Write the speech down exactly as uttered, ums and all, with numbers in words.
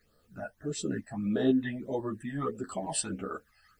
that person a commending overview of the call center.